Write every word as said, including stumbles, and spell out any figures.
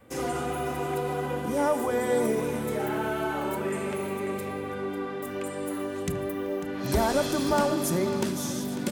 Yahweh, Yahweh, God of the mountains,